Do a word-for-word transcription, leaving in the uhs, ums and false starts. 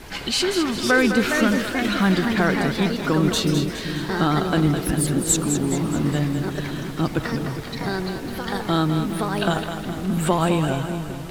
She's a very different kind of character. He'd gone to uh, an independent school and then uh, become um, uh, via